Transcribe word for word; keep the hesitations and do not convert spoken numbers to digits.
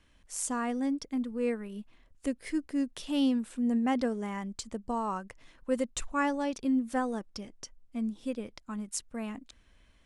Silent and weary, the cuckoo came from the meadowland to the bog, where the twilight enveloped it and hid it on its branch.